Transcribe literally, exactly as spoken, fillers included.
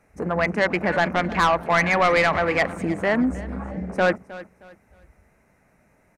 in the winter because I'm from California where we don't really get seasons. So it's, so it's, so it's